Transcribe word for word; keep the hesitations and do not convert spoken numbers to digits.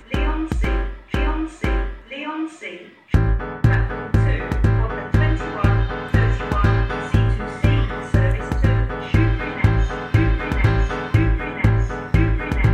Leon C. Leon C. Leon C. Platform two on the twenty-one thirty-one C two C service to Shoebury Ness. Shoebury Ness. Shoebury Ness. Shoebury Ness.